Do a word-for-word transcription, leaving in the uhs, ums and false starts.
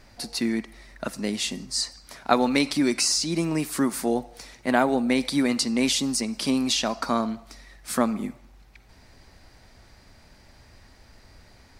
multitude of nations. I will make you exceedingly fruitful, and I will make you into nations, and kings shall come from you.